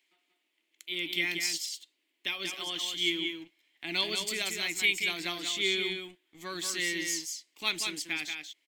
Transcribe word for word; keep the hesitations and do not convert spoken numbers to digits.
against, that was L S U. I know it was in twenty nineteen because I was L S U versus Clemson this past